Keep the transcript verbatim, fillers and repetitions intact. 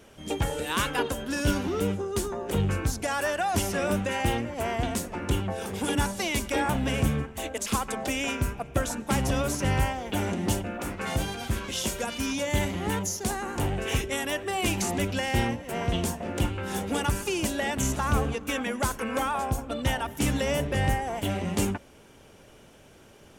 I got the blues, got it all so bad. When I think of me, it's hard to be a person quite so sad. You got the answer, and it makes me glad. When I feel that slow, you give me rock and roll, and then I feel it bad.